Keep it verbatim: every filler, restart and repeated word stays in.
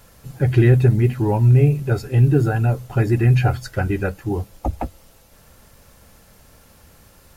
erklärte Mitt Romney das Ende seiner Präsidentschaftskandidatur.